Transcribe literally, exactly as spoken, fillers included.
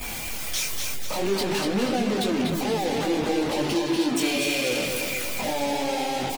거기 좀 박물관도 좀 있고, 그리고 거기 이제 어